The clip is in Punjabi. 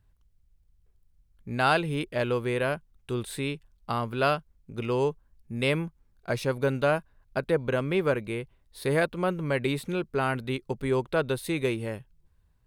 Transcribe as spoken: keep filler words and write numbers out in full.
ਨਾਲ ਹੀ ਐਲੋਵੇਰਾ, ਤੁਲਸੀ, ਆਂਵਲਾ, ਗਲੋਅ, ਨਿੰਮ, ਅਸ਼ਵਗੰਧਾ ਅਤੇ ਬ੍ਰਹਮੀ ਵਰਗੇ ਸਿਹਤਮੰਦ ਮੈਡੀਸਿਨਲ ਪਲਾਂਟ ਦੀ ਉਪਯੋਗਤਾ ਦੱਸੀ ਗਈ ਹੈ।